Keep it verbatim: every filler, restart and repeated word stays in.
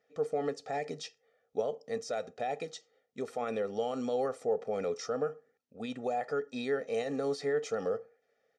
performance package? Well, inside the package, you'll find their Lawnmower four point oh trimmer, Weed Whacker ear and nose hair trimmer,